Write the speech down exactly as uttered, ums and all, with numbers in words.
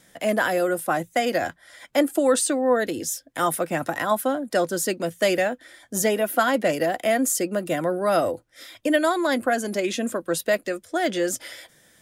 and Iota Phi Theta, and four sororities, Alpha Kappa Alpha, Delta Sigma Theta, Zeta Phi Beta, and Sigma Gamma Rho. In an online presentation for prospective pledges,